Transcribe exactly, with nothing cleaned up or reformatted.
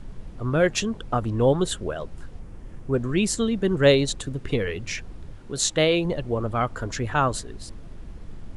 a merchant of enormous wealth, who had recently been raised to the peerage, was staying at one of our country houses.